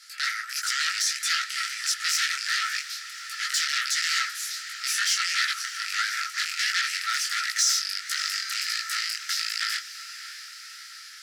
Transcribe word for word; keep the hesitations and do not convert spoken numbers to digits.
Athletics.